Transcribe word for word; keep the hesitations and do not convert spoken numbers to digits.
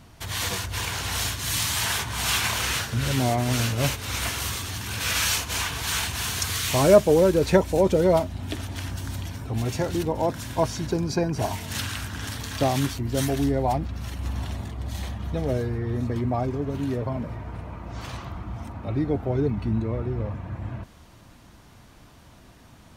咁啊，下一步咧就 check 火嘴啦，同埋 check 呢個 oxygen sensor。暫時就冇嘢玩，因為未買到嗰啲嘢翻嚟。嗱，呢個蓋都唔見咗啊！呢個。